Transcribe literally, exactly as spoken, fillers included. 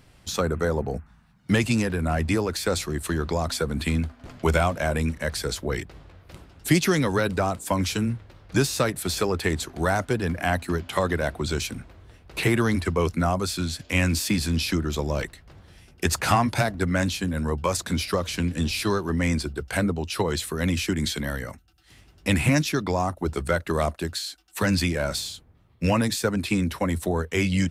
sight available, making it an ideal accessory for your Glock seventeen without adding excess weight. Featuring a red dot function, this sight facilitates rapid and accurate target acquisition, catering to both novices and seasoned shooters alike. Its compact dimension and robust construction ensure it remains a dependable choice for any shooting scenario. Enhance your Glock with the Vector Optics Frenzy S one X seventeen twenty-four A U